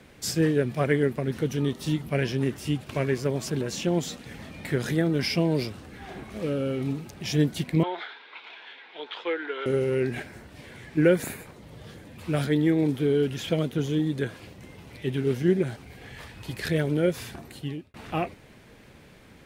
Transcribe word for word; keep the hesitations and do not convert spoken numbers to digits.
C'est par, par le code génétique, par la génétique, par les avancées de la science, que rien ne change euh, génétiquement entre l'œuf, la réunion de, du spermatozoïde et de l'ovule, qui crée un œuf qui a